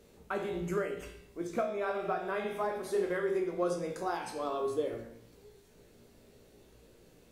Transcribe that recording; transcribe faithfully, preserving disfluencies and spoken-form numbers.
I didn't drink, which cut me out of about ninety-five percent of everything that wasn't in class while I was there.